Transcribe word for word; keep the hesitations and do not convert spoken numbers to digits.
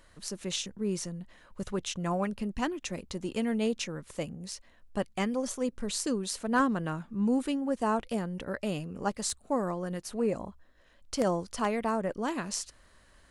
of sufficient reason with which no one can penetrate to the inner nature of things, but endlessly pursues phenomena, moving without end or aim, like a squirrel in its wheel, till, tired out at last,